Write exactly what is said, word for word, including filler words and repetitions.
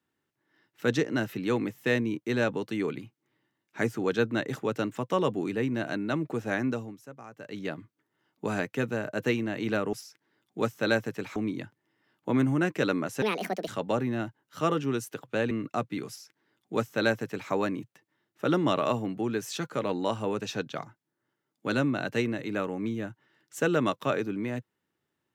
فجئنا في اليوم الثاني إلى بوطيولي، حيث وجدنا إخوة فطلبوا إلينا أن نمكث عندهم سبعة أيام، وهكذا أتينا إلى روس والثلاثة الحومية. ومن هناك لما سمع الإخوة بخبرنا خرجوا لاستقبال أبيوس والثلاثة الحوانيت، فلما رآهم بولس شكر الله وتشجع. ولما أتينا إلى رومية سلم قائد المئة